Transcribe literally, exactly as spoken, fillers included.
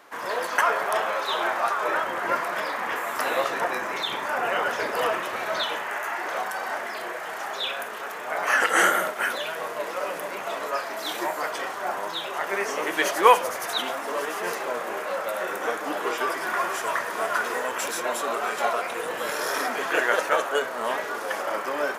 Ti peschivo? No.